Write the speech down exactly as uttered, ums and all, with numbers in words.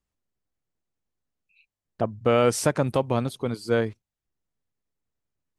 طب آه، السكن، طب هنسكن ازاي؟